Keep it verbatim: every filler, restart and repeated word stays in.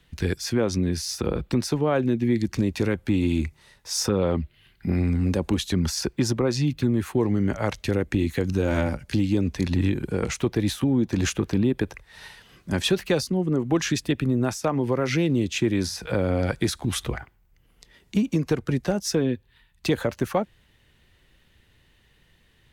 связанные с танцевальной двигательной терапией, с, допустим, с изобразительными формами арт-терапии, когда клиент или что-то рисует, или что-то лепит, все-таки основаны в большей степени на самовыражении через э, искусство и интерпретации тех артефактов,